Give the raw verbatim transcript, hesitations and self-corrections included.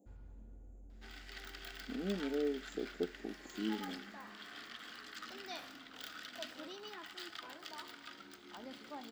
Мне нравится капучино. 근데 어, 그림이랑 좀 다르다. 아니야, 그거 아니야.